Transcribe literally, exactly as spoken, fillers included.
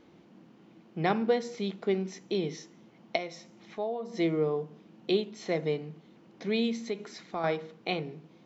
Number Sequence is S four zero eight seven three six five N